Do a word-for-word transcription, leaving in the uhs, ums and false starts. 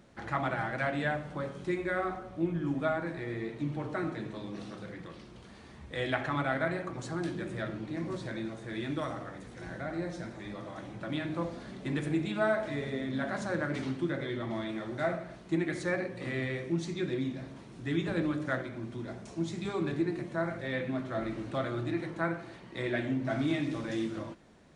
La Cámara Agraria pues tenga un lugar eh, importante en todo nuestro territorio. Eh, las cámaras agrarias, como saben, desde hace algún tiempo se han ido cediendo a las organizaciones agrarias, se han cedido a los ayuntamientos y, en definitiva, eh, la Casa de la Agricultura que hoy vamos a inaugurar tiene que ser eh, un sitio de vida, de vida de nuestra agricultura, un sitio donde tienen que estar eh, nuestros agricultores, donde tiene que estar el ayuntamiento de Ibro.